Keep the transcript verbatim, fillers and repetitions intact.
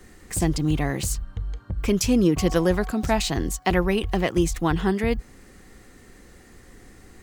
centimeters. Continue to deliver compressions at a rate of at least one hundred